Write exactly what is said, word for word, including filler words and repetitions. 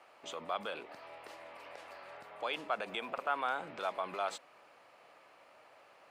Zobabel. Poin pada game pertama delapan belas.